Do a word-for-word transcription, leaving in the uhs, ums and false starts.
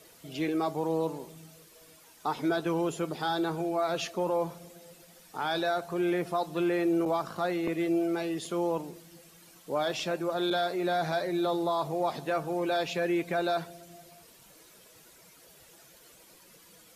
الحج المبرور. أحمده سبحانه وأشكره على كل فضل وخير ميسور، وأشهد أن لا إله إلا الله وحده لا شريك له